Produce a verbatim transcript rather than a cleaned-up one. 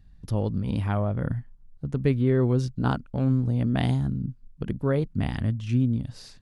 told me, however, that the big ear was not only a man, but a great man, a genius,